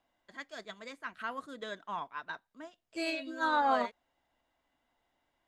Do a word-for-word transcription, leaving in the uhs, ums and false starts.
แต่ถ้าเกิดยังไม่ได้สั่งข้าวก็คือเดินออกอ่ะแบบไม่อินเลจริงเหรอย